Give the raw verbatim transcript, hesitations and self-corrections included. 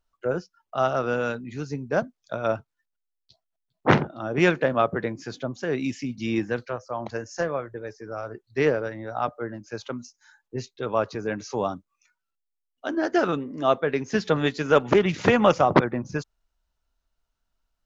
uh, using the uh, uh, real-time operating systems, uh, E C Gs, ultrasounds, and several devices are there in your operating systems, wrist watches, and so on. Another um, operating system, which is a very famous operating system,